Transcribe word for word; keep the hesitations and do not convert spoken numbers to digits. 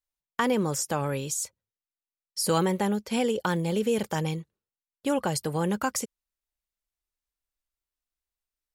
Animal Stories. Suomentanut Heli Anneli Virtanen. Julkaistu vuonna kaksi